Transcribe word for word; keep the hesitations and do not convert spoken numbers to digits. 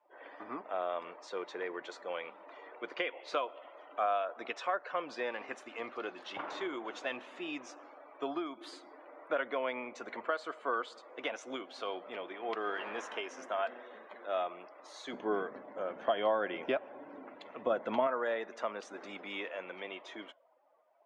Mm-hmm. Um, so today we're just going with the cable. So uh, the guitar comes in and hits the input of the G two, which then feeds the loops that are going to the compressor first. Again, it's loops, so you know the order in this case is not um, super uh, priority. Yep. But the Monterey, the Tumnus, the D B, and the mini tubes